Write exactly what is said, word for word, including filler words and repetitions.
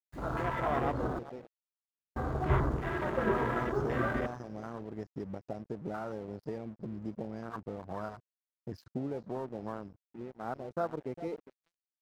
voy a trabajar porque no sé el viaje, mano, porque si es bastante plata, yo pensé que era un poquitico menos, pero joder, es cool de poco, mano. Sí, mano, o sea, porque es que